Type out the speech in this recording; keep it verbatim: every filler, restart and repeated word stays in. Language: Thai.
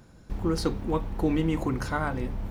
กูรู้สึกว่ากูไม่มีคุณค่าเลย